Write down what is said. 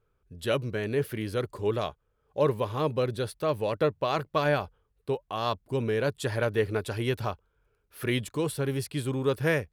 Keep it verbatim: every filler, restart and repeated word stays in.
جب میں نے فریزر کھولا اور وہاں برجستہ واٹر پارک پایا تو آپ کو میرا چہرہ دیکھنا چاہیے تھا۔ فریج کو سروس کی ضرورت ہے!